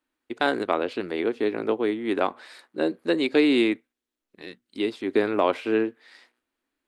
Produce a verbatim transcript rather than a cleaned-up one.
没办法的事，每个学生都会遇到。那那你可以，呃，也许跟老师